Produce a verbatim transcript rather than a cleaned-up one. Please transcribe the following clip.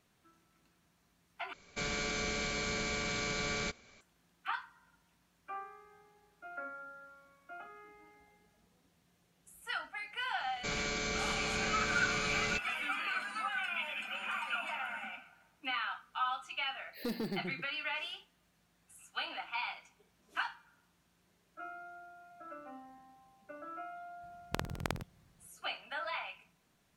Everybody ready? Swing the head. Hup. Swing the leg.